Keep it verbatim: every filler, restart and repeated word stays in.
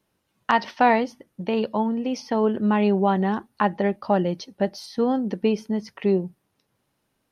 At first, they only sold marijuana at their college, but soon the business grew.